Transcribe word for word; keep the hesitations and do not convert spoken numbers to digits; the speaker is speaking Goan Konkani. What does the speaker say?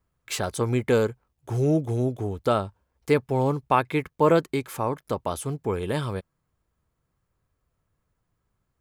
रिक्षाचो मीटर घुंव घुंव घुंवता तें पळोवन पाकीट परत एक फावट तपासून पळयलें हांवें.